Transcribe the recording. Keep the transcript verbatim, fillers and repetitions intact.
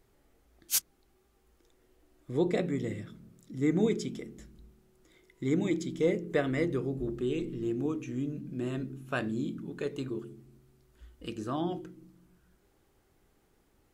Vocabulaire. Les mots étiquettes. Les mots étiquettes permettent de regrouper les mots d'une même famille ou catégorie. Exemple,